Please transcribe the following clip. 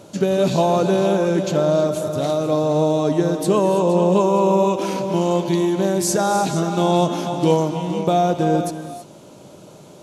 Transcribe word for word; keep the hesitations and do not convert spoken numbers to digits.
به حال کفترای تو مقیم صحن و گنبدت